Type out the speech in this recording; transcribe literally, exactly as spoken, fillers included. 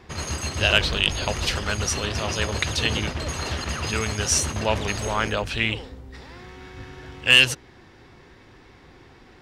that actually helped tremendously, so I was able to continue doing this lovely blind L P. And it's